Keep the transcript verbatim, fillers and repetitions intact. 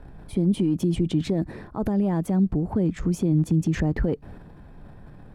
选举继续执政，澳大利亚将不会出现经济衰退。